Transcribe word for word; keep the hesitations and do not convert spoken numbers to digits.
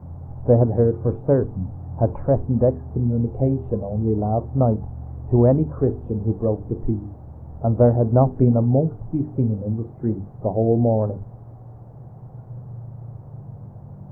They had heard for certain, had threatened excommunication only last night to any Christian who broke the peace, and there had not been a monk to be seen in the streets the whole morning.